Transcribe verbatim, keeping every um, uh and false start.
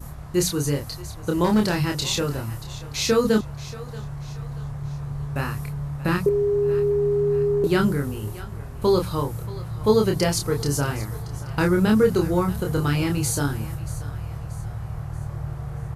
This was it, the moment I had to show them. Show them back, back, younger me, full of hope, full of a desperate desire. I remembered the warmth of the Miami sun,